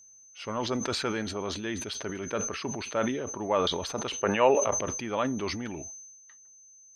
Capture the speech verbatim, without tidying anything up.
Són els antecedents de les lleis d'estabilitat pressupostària aprovades a l'estat espanyol a partir de l'any dos mil u.